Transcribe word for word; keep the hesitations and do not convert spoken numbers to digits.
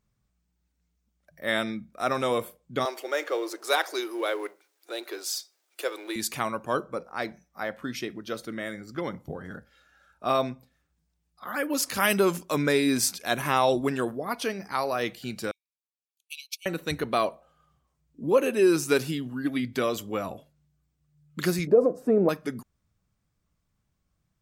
And I don't know if Don Flamenco is exactly who I would think is Kevin Lee's counterpart, but I, I appreciate what Justin Manning is going for here. Um, I was kind of amazed at how when you're watching Al Iaquinta, you're trying to think about what it is that he really does well. Because he doesn't seem like the